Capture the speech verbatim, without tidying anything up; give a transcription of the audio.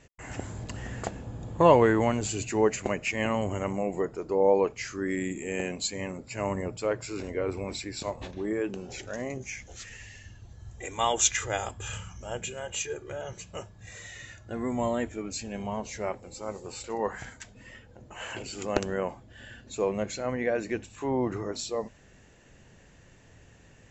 Hello everyone, this is George from my channel, and I'm over at the Dollar Tree in San Antonio, Texas, and you guys want to see something weird and strange? A mouse trap. Imagine that shit, man. Never in my life ever seen a mouse trap inside of a store. This is unreal. So next time you guys get food or something,